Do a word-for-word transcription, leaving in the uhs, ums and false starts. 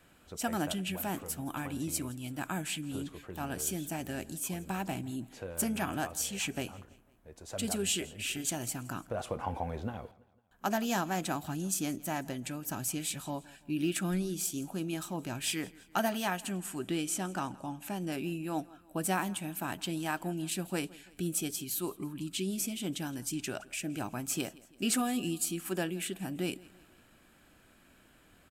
香港的政治犯从二零一九年的二十名到了现在的一千八百名，增长了七十倍。这就是时下的香港。澳大利亚外长黄英贤在本周早些时候与黎崇恩一行会面后表示，澳大利亚政府对香港广泛的运用国家安全法镇压公民社会，并且起诉如黎智英先生这样的记者，深表关切。黎崇恩与其父的律师团队